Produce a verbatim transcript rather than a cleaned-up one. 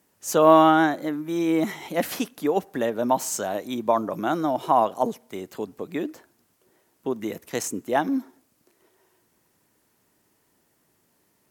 Så vi, jeg fikk jo oppleve masse i barndommen, og har alltid trodd på Gud. Bodde i et kristent hjem.